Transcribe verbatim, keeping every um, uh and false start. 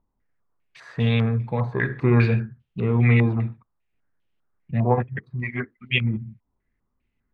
Sim, com certeza. Eu mesmo. Um bom dia comigo.